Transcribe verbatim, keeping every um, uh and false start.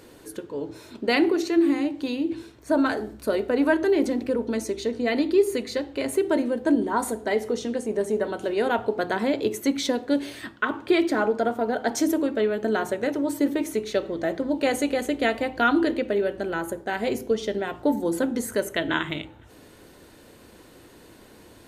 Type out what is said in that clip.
को। Then question है कि समाज सॉरी परिवर्तन एजेंट के रूप में शिक्षक, यानी कि शिक्षक कैसे परिवर्तन ला सकता है। इस क्वेश्चन का सीधा सीधा मतलब ये, और आपको पता है एक शिक्षक आपके चारों तरफ अगर अच्छे से कोई परिवर्तन ला सकता है तो वो सिर्फ एक शिक्षक होता है। तो वो कैसे कैसे क्या क्या काम करके परिवर्तन ला सकता है, इस क्वेश्चन में आपको वो सब डिस्कस करना है।